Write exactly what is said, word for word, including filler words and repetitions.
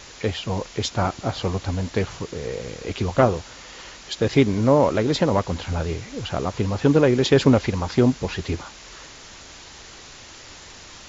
eso está absolutamente eh, equivocado. Es decir, no, la Iglesia no va contra nadie. O sea, la afirmación de la Iglesia es una afirmación positiva.